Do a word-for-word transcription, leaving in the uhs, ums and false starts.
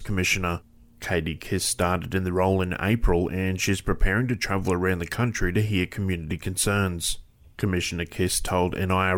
Commissioner Katie Kiss started in the role in April, and she's preparing to travel around the country to hear community concerns. Commissioner Kiss told N I R